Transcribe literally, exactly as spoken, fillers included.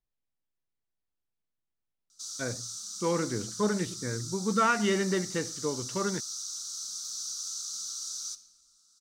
Evet. Doğru diyorsun. Torun istiyoruz. Bu, bu da yerinde bir tespit oldu. Torun